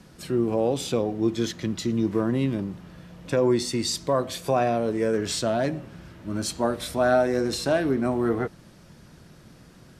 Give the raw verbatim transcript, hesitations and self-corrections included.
through hole, so we'll just continue burning until we see sparks fly out of the other side. When the sparks fly out of the other side, we know we're